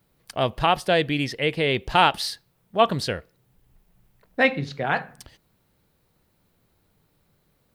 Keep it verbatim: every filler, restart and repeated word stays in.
of Pops Diabetes, a k a. Pops. Welcome, sir. Thank you, Scott.